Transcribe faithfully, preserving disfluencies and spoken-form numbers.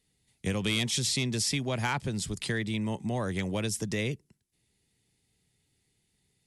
It'll be interesting to see what happens with Carrie Dean Moore. Again, what is the date?